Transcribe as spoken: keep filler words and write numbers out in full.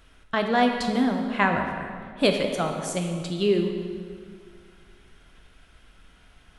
I'd like to know, however, if it's all the same to you.